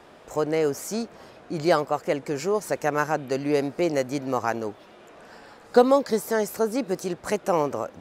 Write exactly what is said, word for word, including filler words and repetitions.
Prônait aussi, il y a encore quelques jours, sa camarade de l'U M P Nadine Morano. Comment Christian Estrosi peut-il prétendre